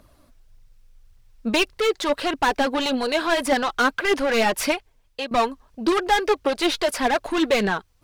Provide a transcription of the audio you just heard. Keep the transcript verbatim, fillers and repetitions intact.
ব্যক্তির চোখের পাতাগুলি মনে হয় যেন আঁকড়ে ধরে আছে এবং দুর্দান্ত প্রচেষ্টা ছাড়া খুলবে না।